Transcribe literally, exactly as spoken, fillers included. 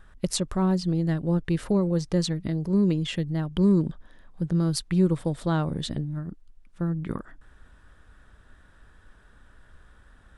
It surprised me that what before was desert and gloomy should now bloom with the most beautiful flowers and verdure.